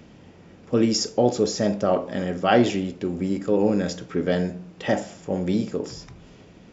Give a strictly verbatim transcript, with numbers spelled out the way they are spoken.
Police also sent out an advisory to vehicle owners to prevent theft from vehicles.